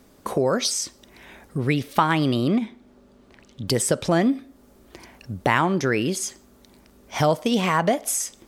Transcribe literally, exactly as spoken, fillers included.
course, refining, discipline, boundaries, healthy habits,